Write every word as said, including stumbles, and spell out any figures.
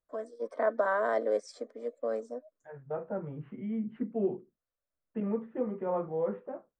Coisa de trabalho, esse tipo de coisa. Exatamente. E, tipo, tem muito filme que ela gosta,